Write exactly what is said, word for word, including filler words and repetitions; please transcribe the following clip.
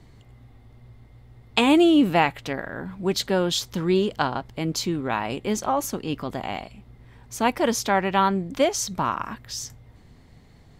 Any vector which goes three up and two right is also equal to A. So I could have started on this box